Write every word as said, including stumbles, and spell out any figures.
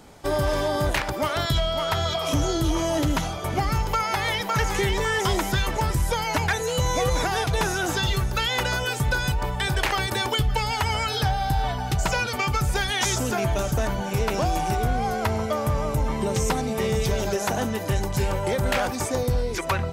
Everybody say